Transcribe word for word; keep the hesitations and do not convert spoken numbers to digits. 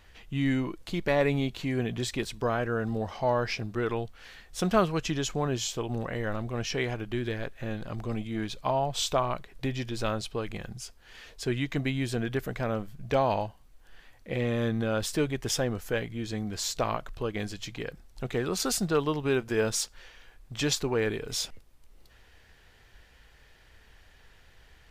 You keep adding E Q and it just gets brighter and more harsh and brittle. Sometimes what you just want is just a little more air, and I'm going to show you how to do that, and I'm going to use all stock DigiDesigns plugins. So you can be using a different kind of D A W and uh, still get the same effect using the stock plugins that you get. Okay, let's listen to a little bit of this just the way it is.